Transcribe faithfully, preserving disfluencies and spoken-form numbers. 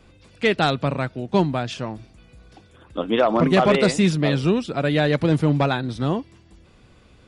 Què tal per RAC u? Com va això? Doncs mira, Perquè ja porta sis mesos, ara ja, ja podem fer un balanç, no?